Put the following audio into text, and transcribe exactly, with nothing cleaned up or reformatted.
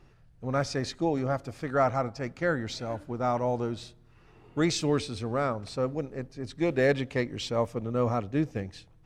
And when I say school, you'll have to figure out how to take care of yourself without all those resources around. So it wouldn't, it, it's good to educate yourself and to know how to do things.